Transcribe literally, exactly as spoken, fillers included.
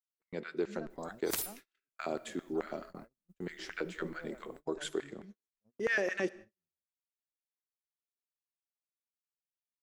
at a different market uh, to, uh, to make sure that your money go, works for you. Yeah, and I